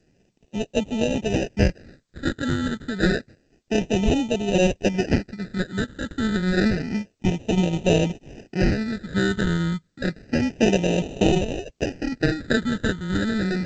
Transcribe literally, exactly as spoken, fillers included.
Someone said,